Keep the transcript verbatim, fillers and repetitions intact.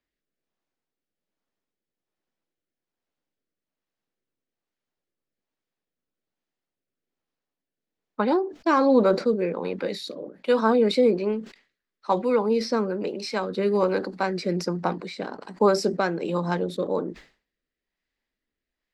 好像大陆的特别容易被收，就好像有些已经好不容易上了名校，结果那个办签证办不下来，或者是办了以后他就说哦，